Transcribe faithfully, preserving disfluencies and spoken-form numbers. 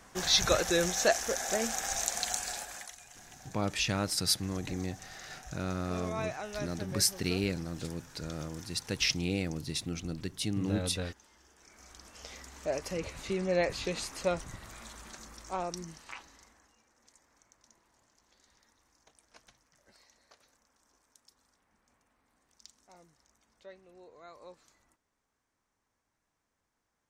She's got to do them separately. Пообщаться с многими. Uh, вот, надо быстрее, надо вот, uh, вот здесь точнее, вот здесь нужно дотянуть. Да, да. Take a few minutes just to, um, um, drain the water out of